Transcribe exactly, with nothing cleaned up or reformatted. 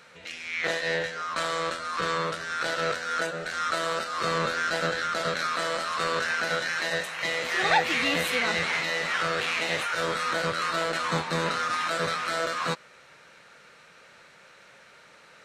Bellissima.